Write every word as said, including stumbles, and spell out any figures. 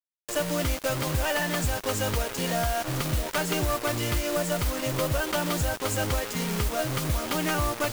Sapulika kungala neza kosa kwatila Mukazi wokwatiliwa sapuli kubanga muza kosa kwatiliwa Mwamuna wokwatiliwa